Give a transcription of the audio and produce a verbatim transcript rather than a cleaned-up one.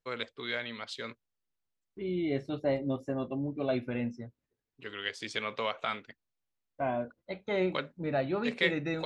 del estudio de animación. Sí, eso se, no, se notó mucho la diferencia. Yo creo que sí se notó bastante. O sea, es que, ¿Cuál? Mira, yo vi Es que que, desde,